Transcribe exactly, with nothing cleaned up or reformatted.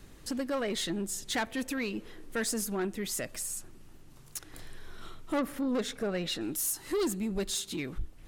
to the Galatians, chapter three, verses one through six. O foolish Galatians, who has bewitched you?